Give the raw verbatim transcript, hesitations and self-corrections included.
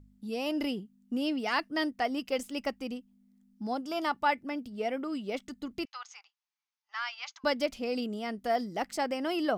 ಏನ್ರಿ ನೀವ್ ಯಾಕ್ ನನ್ ತಲಿ ಕೆಡಸ್ಲಿಕತ್ತೀರಿ. ಮೊದ್ಲಿನ್ ಅಪಾರ್ಟ್‌ಮೆಂಟ್ ಎರ್ಡೂ ಎಷ್ಟ್ ತುಟ್ಟಿ ತೋರ್ಸಿರಿ. ನಾ ಎಷ್ಟ್ ಬಜೆಟ್ ಹೇಳಿನಿ ಅಂತ ಲಕ್ಷ್ ಅದನೋ ಇಲ್ಲೋ.